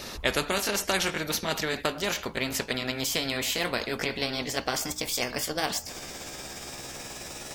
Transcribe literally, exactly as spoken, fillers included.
Этот процесс также предусматривает поддержку принципа ненанесения ущерба и укрепление безопасности всех государств.